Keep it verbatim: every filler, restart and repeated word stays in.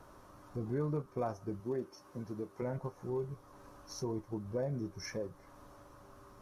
The builder placed the bricks into the plank of wood so it would bend into shape.